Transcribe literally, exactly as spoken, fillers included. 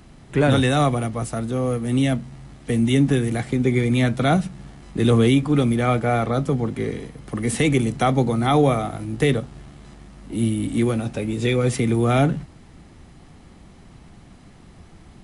Claro. No le daba para pasar. Yo venía pendiente de la gente que venía atrás, de los vehículos, miraba cada rato porque porque sé que le tapo con agua entero. Y, y bueno, hasta que llego a ese lugar...